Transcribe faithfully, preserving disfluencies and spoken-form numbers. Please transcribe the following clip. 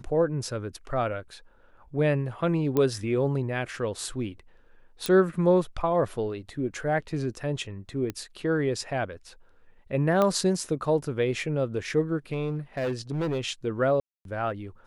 importance of its products, when honey was the only natural sweet, served most powerfully to attract his attention to its curious habits. And now, since the cultivation of the sugarcane has diminished the relative value